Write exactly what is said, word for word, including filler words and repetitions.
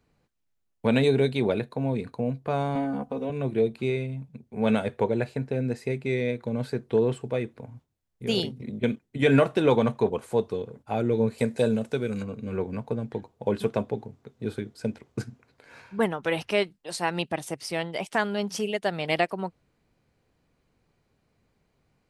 Bueno, yo creo que igual es como bien común para pa todos, no creo que... Bueno, es poca la gente decía que conoce todo su país, po. Yo, Sí, yo, yo el norte lo conozco por foto, hablo con gente del norte, pero no, no lo conozco tampoco, o el sur tampoco, yo soy centro. bueno, pero es que, o sea, mi percepción estando en Chile también era como